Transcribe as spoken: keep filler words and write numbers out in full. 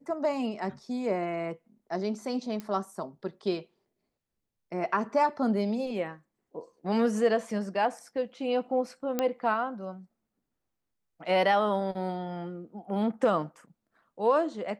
Também, aqui, eh, a gente sente a inflação, porque, eh, até a pandemia, o vamos dizer assim, os gastos que eu tinha com o supermercado era um um tanto. Hoje é